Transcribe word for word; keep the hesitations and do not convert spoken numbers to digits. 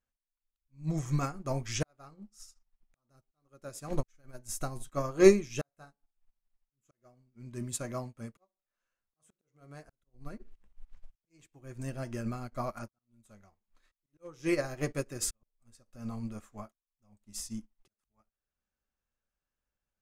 mouvement, donc j'avance pendant le temps de rotation, donc je fais ma distance du carré, j'attends une seconde, une demi-seconde, peu importe. Ensuite, je me mets à tourner et je pourrais venir également encore attendre une seconde. Et là, j'ai à répéter ça un certain nombre de fois. Donc ici,